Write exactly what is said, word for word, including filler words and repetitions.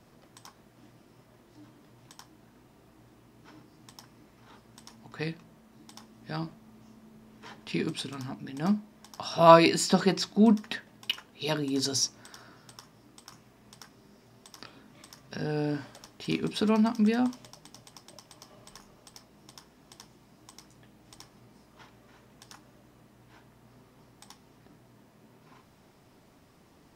Okay. Ja. T Y hatten wir, ne? Oh, ist doch jetzt gut. Herr Jesus. Äh, T Y hatten wir.